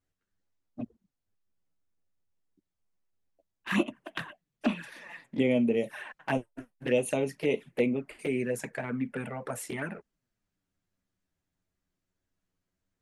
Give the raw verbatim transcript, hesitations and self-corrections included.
Bien, Andrea. Andrea, sabes que tengo que ir a sacar a mi perro a pasear.